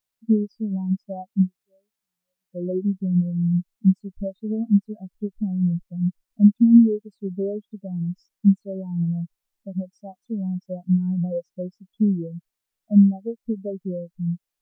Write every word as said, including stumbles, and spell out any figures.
Here's your line swap and the lady journeying, Mister Percival and Sir Ector playing with them, and turned near to Sir Bors de Ganis and Sir Lionel, that had sought Sir Launcelot nigh by the space of two years, and never could they hear of him,